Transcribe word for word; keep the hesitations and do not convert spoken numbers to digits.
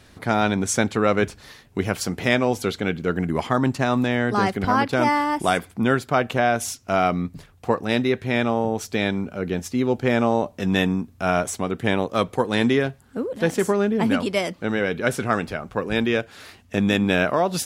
Con in the center of it. We have some panels. There's going to they're going to do a Harmontown there. Live There's going to Harmontown live Nerds podcasts, um, Portlandia panel, Stand Against Evil panel, and then uh, some other panel. Uh, Portlandia. Ooh, did nice. I say Portlandia? I no. think you did. Maybe I, I said Harmontown, Portlandia, and then uh, or I'll just